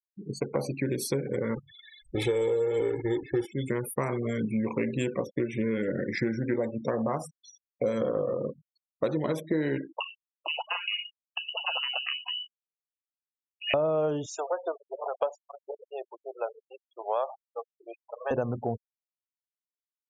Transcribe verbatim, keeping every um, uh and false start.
Je ne sais pas si tu le sais, euh, je, je, je suis un fan du reggae parce que je, je joue de la guitare basse. Euh, bah, dis-moi, est-ce que... Euh, c'est vrai que je ne passe pas écouter de la musique, tu vois, donc ça m'aide à me concentrer.